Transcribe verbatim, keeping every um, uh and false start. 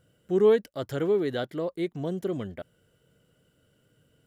पुरोयत अथर्ववेदांतलो एक मंत्र म्हणटा.